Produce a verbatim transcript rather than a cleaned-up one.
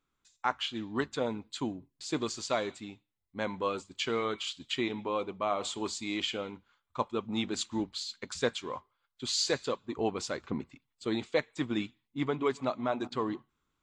actually written to civil society members, the church, the chamber, the bar association, a couple of Nevis groups, et cetera, to set up the oversight committee. So effectively, even though it's not mandatory